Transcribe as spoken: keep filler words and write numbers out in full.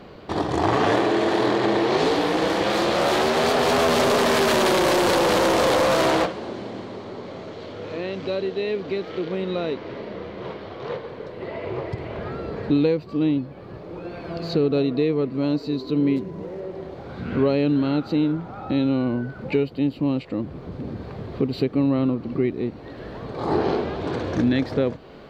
And Daddy Dave gets the green light. Left lane. So Daddy Dave advances to meet Ryan Martin and uh, Justin Swanstrom for the second round of the grade eight. Next up,